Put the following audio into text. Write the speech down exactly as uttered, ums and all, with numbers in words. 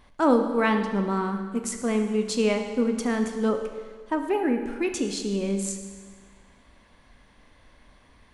"Oh, grandmamma," exclaimed Lucia, who had turned to look, "how very pretty she is!"